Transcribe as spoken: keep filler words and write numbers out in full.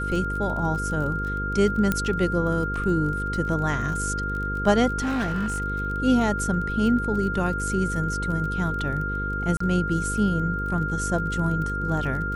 faithful also did Mister Bigelow prove to the last, but at times he had some painfully dark seasons to encounter, as may be seen from the subjoined letter.